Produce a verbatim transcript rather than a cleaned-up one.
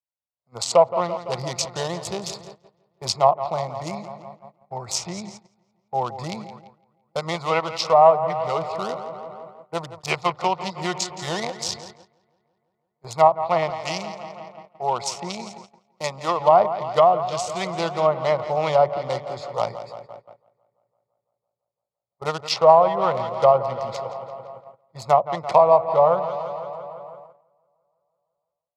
And the suffering that he experiences is not plan B or C or D. That means whatever trial you go through, whatever difficulty you experience, is not plan B or C in your life. And God is just sitting there going, man, if only I can make this right. Whatever trial you're in, God is in control. He's not been caught off guard.